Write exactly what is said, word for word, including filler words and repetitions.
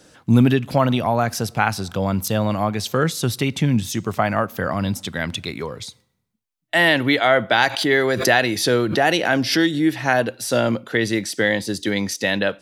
Limited quantity all-access passes go on sale on August first, so stay tuned to Superfine Art Fair on Instagram to get yours. And we are back here with Daddy. So, Daddy, I'm sure you've had some crazy experiences doing stand-up.